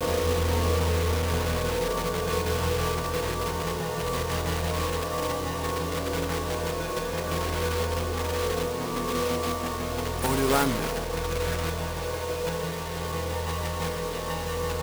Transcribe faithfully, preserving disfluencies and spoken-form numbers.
俺は